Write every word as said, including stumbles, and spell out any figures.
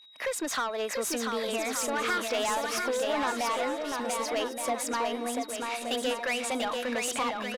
Christmas holidays will soon be here, so a half day out of school will not matter, Missus Waite said smilingly, and gave Grace a note from Miss Patton.